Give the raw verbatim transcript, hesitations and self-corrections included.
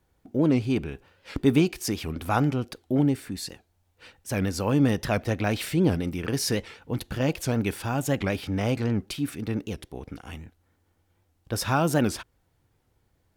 ohne Hebel, bewegt sich und wandelt ohne Füße. Seine Säume treibt er gleich Fingern in die Risse und prägt sein Gefaser gleich Nägeln tief in den Erdboden ein. Das Haar seines